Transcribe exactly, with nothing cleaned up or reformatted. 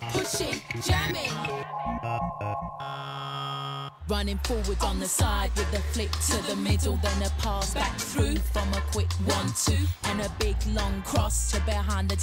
pushing, jamming. Running forward on the side with a flick to the middle, then a pass back through from a quick one two and a big long cross to behind the